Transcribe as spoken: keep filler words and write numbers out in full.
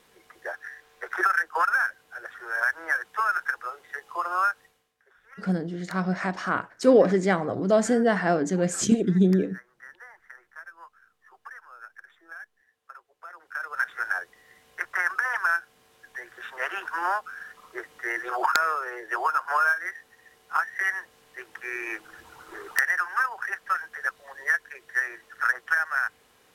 política. Les quiero recordar a la ciudadanía de toda nuestra provincia de Córdoba， 可能就是他会害怕，就我是这样的，我到现在还有这个心理阴影。Este, dibujado de, de buenos modales, hacen de que eh, tener un nuevo gesto ante la comunidad que, que reclama